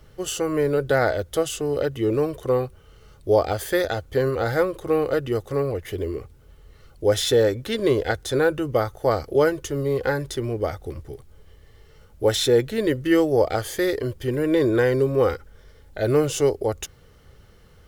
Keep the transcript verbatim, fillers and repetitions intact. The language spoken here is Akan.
Osome no da etoso aduonu nkron wo afe apem ahankron aduokron wotwe mu. Wo hye Guinea atenadu baako a wantumi antemu baako mpo. Wo hye Guinea bio wo afe mpinu ne nnan no mu a eno nso